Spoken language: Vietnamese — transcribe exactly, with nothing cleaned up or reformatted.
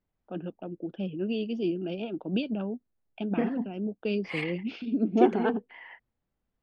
Còn hợp đồng cụ thể nó ghi cái gì trong đấy em có biết đâu. Em bán được là em ok rồi. Chết thế.